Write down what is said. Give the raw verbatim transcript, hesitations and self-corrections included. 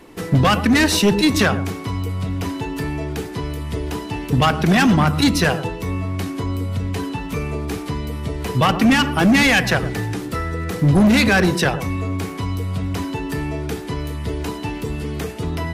बातम्या शेतीच्या, बातम्या मातीच्या, बातम्या अन्यायाच्या, गुन्हेगारीच्या,